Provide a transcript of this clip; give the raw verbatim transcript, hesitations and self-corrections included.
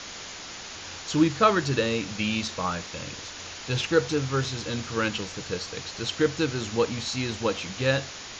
So we've covered today these five things. Descriptive versus inferential statistics. Descriptive is what you see is what you get.